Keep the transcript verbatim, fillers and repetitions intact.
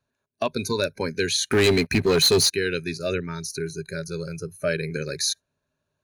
up until that point, they're screaming. People are so scared of these other monsters that Godzilla ends up fighting. They're like